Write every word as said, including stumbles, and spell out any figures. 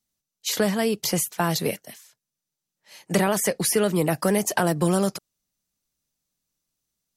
Šlehla jí přes tvář větev. Drala se usilovně nakonec, ale bolelo to.